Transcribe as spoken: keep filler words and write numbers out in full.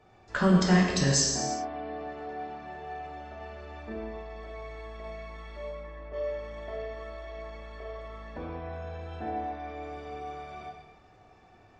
Contact us.